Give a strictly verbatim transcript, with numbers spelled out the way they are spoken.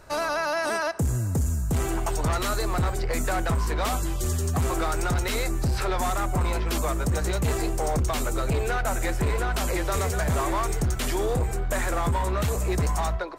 अफगाना दे मनां विच एडा डर सीगा, अफगाना ने सलवारां पाउणियां शुरू कर दित्तियां सीगा कि असीं औरतां लगांगे। इन्ना डर गए सी, इन्ना इदां दा पहरावा जो पहरावा उन्हां नूं इहदे आतंक